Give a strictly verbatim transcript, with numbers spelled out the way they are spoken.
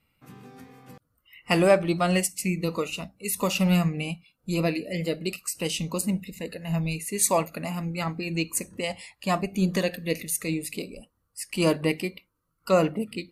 Hello everyone, let's see the question. इस question में हमने ये वाली अलजेब्रिक एक्सप्रेशन को सिंप्लीफाई करना है, हमें इसे सॉल्व करना है। हम यहाँ पे देख सकते हैं कि यहाँ पे तीन तरह के ब्रैकेट्स का यूज़ किया गया है, स्क्वायर ब्रैकेट, कर्ल ब्रैकेट